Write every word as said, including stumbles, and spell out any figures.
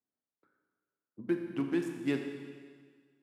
Du bi du bist jetzt